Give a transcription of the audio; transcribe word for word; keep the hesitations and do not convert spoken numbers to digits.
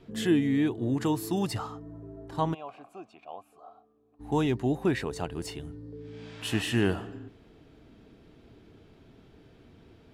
至于梧州苏家，他们要是自己找死，我也不会手下留情。只是……